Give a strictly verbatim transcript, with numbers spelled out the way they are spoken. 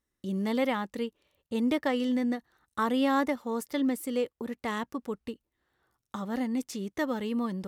ഇന്നലെ രാത്രി എൻറെ കൈയിൽ നിന്ന് അറിയാതെ ഹോസ്റ്റൽ മെസ്സിലെ ഒരു ടാപ്പ് പൊട്ടി. അവർ എന്നെ ചീത്ത പറയുമോ എന്തോ.